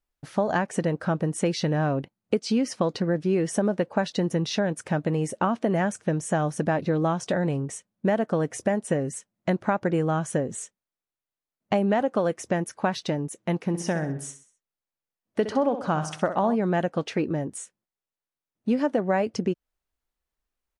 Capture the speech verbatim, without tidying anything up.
full accident compensation owed, it's useful to review some of the questions insurance companies often ask themselves about your lost earnings, medical expenses, and property losses. A. Medical expense questions and concerns. The total cost for all your medical treatments. You have the right to be